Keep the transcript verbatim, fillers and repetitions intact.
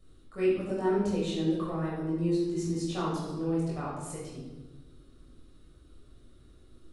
Great were the lamentation and the cry when the news of this mischance was noised about the city.